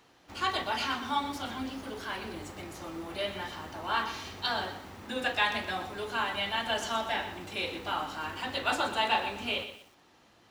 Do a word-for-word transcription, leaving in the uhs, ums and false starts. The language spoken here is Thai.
ถ้าเกิดว่าทางห้องโซนห้องที่คุณลูกค้าอยู่เนี่ยจะเป็นโซนโมเดิร์นนะคะแต่ว่าดูจากการแต่งตัวของคุณลูกค้าเนี่ยน่าจะชอบแบบวินเทจหรือเปล่าคะถ้าเกิดว่าสนใจแบบวินเทจ